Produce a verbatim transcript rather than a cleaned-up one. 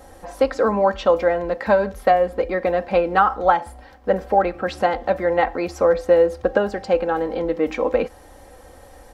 six or more children, the code says that you're going to pay not less than forty percent of your net resources, but those are taken on an individual basis.